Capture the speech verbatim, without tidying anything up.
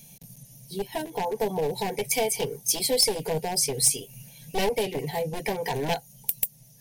而香港到武漢的車程只需四個多小時，兩地聯繫會更緊密。